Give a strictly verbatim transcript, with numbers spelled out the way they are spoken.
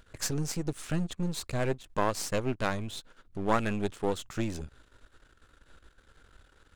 Excellency, the Frenchman's carriage passed several times, the one in which was treason.